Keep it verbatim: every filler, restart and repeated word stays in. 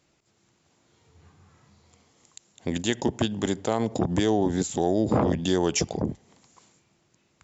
где купить британку белую вислоухую девочку